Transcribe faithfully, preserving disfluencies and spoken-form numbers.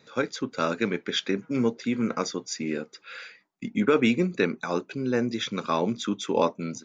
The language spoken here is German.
heutzutage mit bestimmten Motiven assoziiert, die überwiegend dem alpenländischen Raum zuzuordnen sind.